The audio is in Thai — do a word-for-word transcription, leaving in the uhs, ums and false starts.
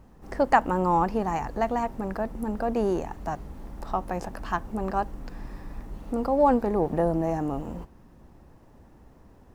คือกลับมาง้อทีไรอะแรกๆมันก็มันก็ดีอะแต่พอไปสักพักมันก็มันก็วนไปลูปเดิมเลยอะมึง